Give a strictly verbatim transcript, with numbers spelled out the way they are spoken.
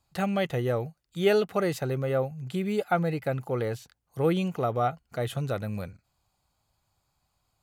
थाम मायथाइयाव इयेल फरायसालिमायाव गिबि आमेरिकान कलेज रयिं क्लाबा गायसन जादोंमोन।